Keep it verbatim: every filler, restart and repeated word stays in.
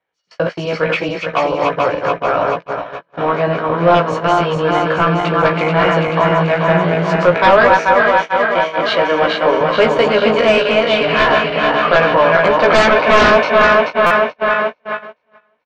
Sophia retrieves all about her bro. Morgan loves seeing these come to recognize and own their feminine superpowers. And she has a wonderful quiz that you can take. She has an incredible Instagram account.